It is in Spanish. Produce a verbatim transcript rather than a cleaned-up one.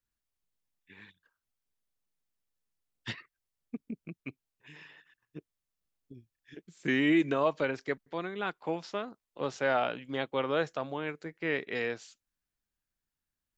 Sí, no, pero es que ponen la cosa, o sea, me acuerdo de esta muerte que es